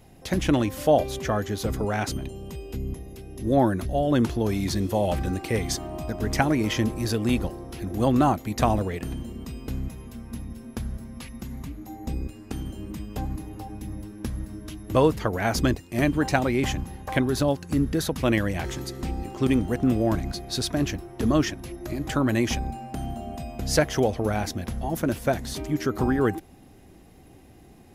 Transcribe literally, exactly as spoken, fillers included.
intentionally false charges of harassment. Warn all employees involved in the case that retaliation is illegal and will not be tolerated. Both harassment and retaliation can result in disciplinary actions, including written warnings, suspension, demotion, and termination. Sexual harassment often affects future career advancement.